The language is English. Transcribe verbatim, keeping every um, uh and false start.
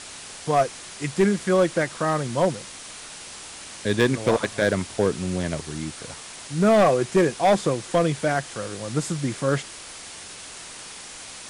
but it didn't feel like that crowning moment. It didn't feel like that important win over Yuta. No, it didn't. Also, funny fact for everyone, this is the first